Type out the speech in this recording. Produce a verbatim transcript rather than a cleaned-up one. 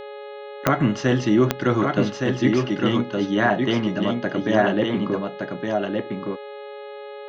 Ragn Selsi juht rõhutas, et ükski klient ei jää teenindamata ka peale lepingu.